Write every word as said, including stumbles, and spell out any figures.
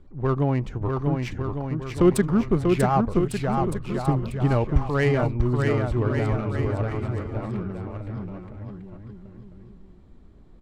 we're going to we're going to we're going to so it's a group of jobs so it's a group of jobs you know prey on losers who are down.